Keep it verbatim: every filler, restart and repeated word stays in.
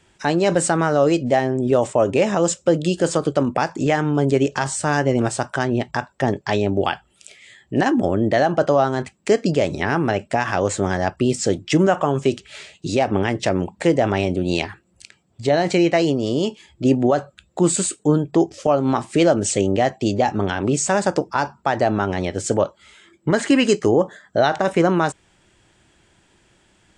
Anya bersama Lloyd dan Yoforge harus pergi ke suatu tempat yang menjadi asal dari masakan yang akan Anya buat. Namun, dalam petualangan ketiganya, mereka harus menghadapi sejumlah konflik yang mengancam kedamaian dunia. Jalan cerita ini dibuat khusus untuk format film sehingga tidak mengambil salah satu art pada manganya tersebut. Meski begitu, latar film masih